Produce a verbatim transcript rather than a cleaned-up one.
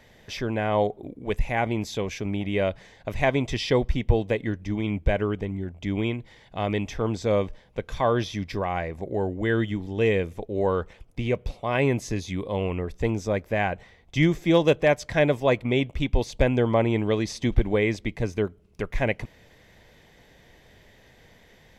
Now with having social media, of having to show people that you're doing better than you're doing um, in terms of the cars you drive or where you live or the appliances you own or things like that. Do you feel that that's kind of like made people spend their money in really stupid ways because they're they're kind of